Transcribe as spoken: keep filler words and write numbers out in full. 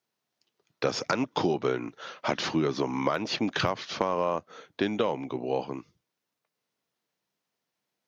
Das Ankurbeln hat früher so manchem Kraftfahrer den Daumen gebrochen.